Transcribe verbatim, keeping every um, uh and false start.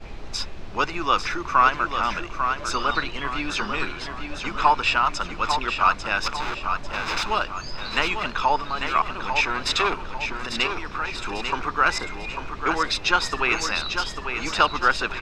Whether you love true crime or comedy, crime, celebrity interviews or news, you call the shots on what's in your podcast. Guess what? Now you can call them on your auto insurance too. The Name Your Price tool from Progressive. It works just the way it sounds. You tell Progressive